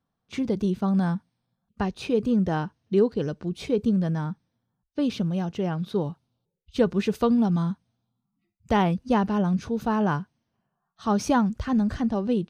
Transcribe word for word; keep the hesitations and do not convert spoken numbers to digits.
知的地方呢？把确定的留给了不确定的呢？为什么要这样做？这不是疯了吗？但亚巴郎出发了，好像他能看到未